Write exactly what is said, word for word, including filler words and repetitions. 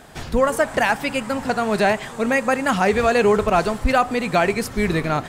थोड़ा सा ट्रैफिक एकदम खत्म हो जाए और मैं एक बारी ना हाईवे वाले रोड पर आ जाऊँ, फिर आप मेरी गाड़ी की स्पीड देखना।